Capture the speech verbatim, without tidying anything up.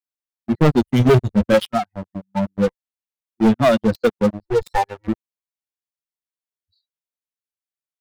because the changes in the benchmark have been moderate, we have not adjusted for this year's salary.